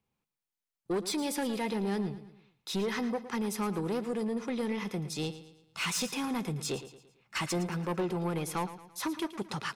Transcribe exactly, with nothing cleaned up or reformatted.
오 층에서 일하려면 길 한복판에서 노래 부르는 훈련을 하든지 다시 태어나든지 갖은 방법을 동원해서 성격부터 바꾸고